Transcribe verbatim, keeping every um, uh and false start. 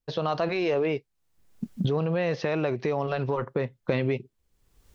सुना था कि अभी जून में सेल लगती है ऑनलाइन पोर्ट पे कहीं भी।